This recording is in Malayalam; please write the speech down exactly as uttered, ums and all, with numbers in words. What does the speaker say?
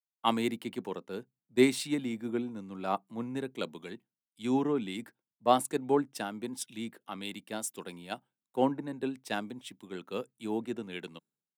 അമേരിക്കയ്ക്ക് പുറത്ത്, ദേശീയ ലീഗുകളിൽ നിന്നുള്ള മുൻനിര ക്ലബ്ബുകൾ EuroLeague, basketball champions league Americas തുടങ്ങിയ കോണ്ടിനെന്റൽ ചാമ്പ്യൻഷിപ്പുകൾക്ക് യോഗ്യത നേടുന്നു.